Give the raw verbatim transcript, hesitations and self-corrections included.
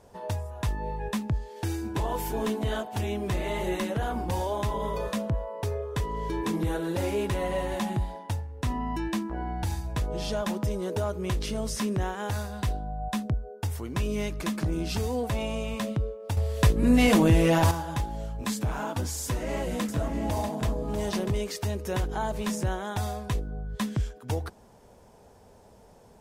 Bofunya primer amor, minha lady. Já vou tinha dado me te ensinar. Foi minha que quis ouvir. Não é a um estava sexo amor. Minhas amigas tentam avisar.